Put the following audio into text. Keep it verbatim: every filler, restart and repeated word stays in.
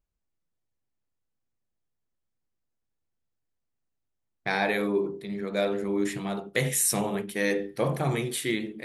Cara, eu tenho jogado um jogo chamado Persona, que é totalmente